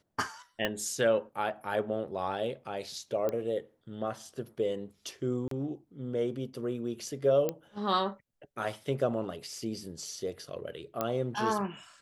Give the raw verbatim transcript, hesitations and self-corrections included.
And so I, I won't lie, I started it, must have been two, maybe three weeks ago. Uh-huh. I think I'm on like season six already. I am just Ugh.